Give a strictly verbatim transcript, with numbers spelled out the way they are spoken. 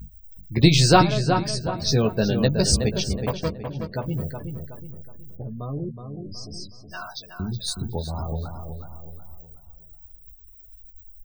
Když Zach spatřil ten nebezpečný kabinet, pomalu se semináře vstupoval.